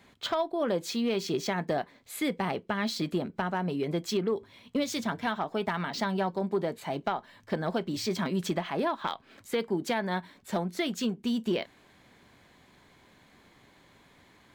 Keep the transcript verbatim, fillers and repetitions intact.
超过了七月写下的 四百八十点八八美元的记录。因为市场看好辉达马上要公布的财报可能会比市场预期的还要好，所以股价呢从最近低点